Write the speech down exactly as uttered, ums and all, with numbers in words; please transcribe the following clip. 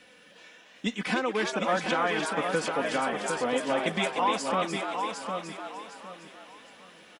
You, you kind of wish that our giants were physical giants, right? Like, it'd be awesome.